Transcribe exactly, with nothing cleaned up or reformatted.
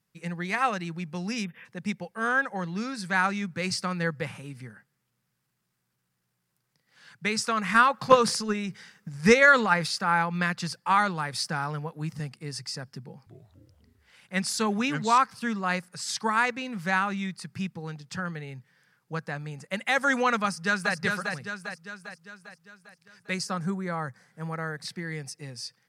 In reality, we believe that people earn or lose value based on their behavior, based on how closely their lifestyle matches our lifestyle and what we think is acceptable. And so we walk through life ascribing value to people and determining what that means. And every one of us does that differently. Does that, does that, does that, does that, does that, does that, based on who we are and what our experience is.